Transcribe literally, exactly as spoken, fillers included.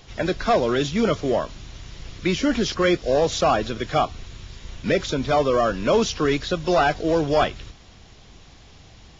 and the color is uniform. Be sure to scrape all sides of the cup. Mix until there are no streaks of black or white.